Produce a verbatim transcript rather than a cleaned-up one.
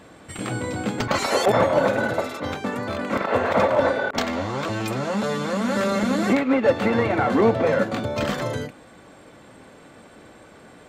Give me the chili and a root beer.